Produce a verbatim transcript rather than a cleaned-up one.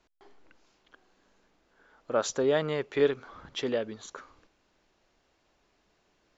расстояние пермь челябинск